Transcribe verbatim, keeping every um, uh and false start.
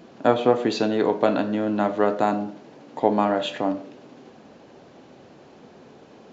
Ellsworth recently opened a new Navratan Korma restaurant